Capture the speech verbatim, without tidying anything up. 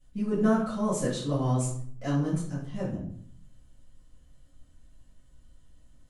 You would not call such laws elements of heaven.